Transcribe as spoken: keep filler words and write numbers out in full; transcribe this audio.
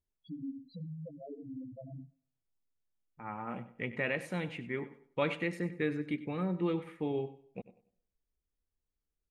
Ah, é interessante, viu? Pode ter certeza que quando eu for